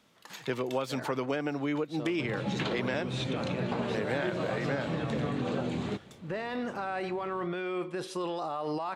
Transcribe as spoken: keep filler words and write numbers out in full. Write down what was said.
If it wasn't for the women, we wouldn't be here. Amen? Amen. Amen. Then uh, you want to remove this little uh, lock.